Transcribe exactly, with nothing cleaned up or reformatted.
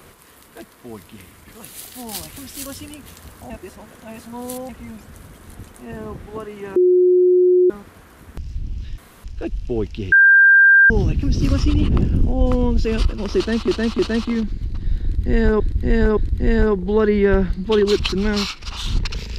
Good boy, Gabe. Good boy. Come see, let's see me. Oh, this one. Nice one. Thank you. Yeah, bloody, uh... Good boy, Gabe. Boy, come see, let's see me. Oh, say, I'll say thank you, thank you, thank you. Yeah, yeah, yeah, bloody, uh, bloody lips and mouth.